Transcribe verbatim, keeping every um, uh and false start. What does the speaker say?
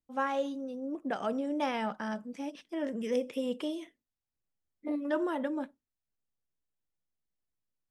vay những mức độ như thế nào à cũng thế. Thế là thì, thì cái ừ, đúng rồi đúng rồi.